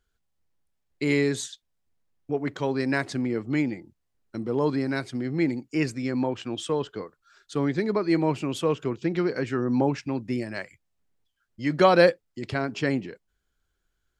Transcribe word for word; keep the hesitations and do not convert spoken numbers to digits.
is what we call the anatomy of meaning. And below the anatomy of meaning is the emotional source code. So when you think about the emotional source code, think of it as your emotional D N A. You got it. You can't change it.